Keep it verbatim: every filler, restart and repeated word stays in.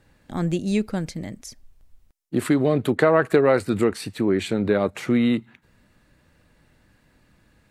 on the E U continent. If we want to characterize the drug situation, there are three